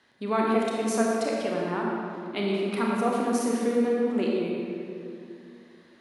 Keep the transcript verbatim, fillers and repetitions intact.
You won't have to be so particular now, and you can come as often as Sir Freeman will let you.